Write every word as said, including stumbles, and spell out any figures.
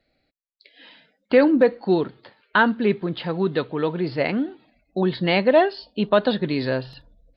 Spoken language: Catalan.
Té un bec curt, ampli i punxegut de color grisenc, ulls negres i potes grises.